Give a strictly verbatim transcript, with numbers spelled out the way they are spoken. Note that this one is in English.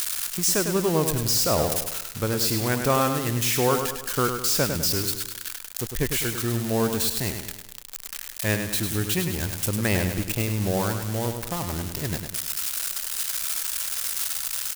He said little of himself, but as he went on in short, curt sentences, the picture grew more distinct, and to Virginia the man became more and more prominent in it.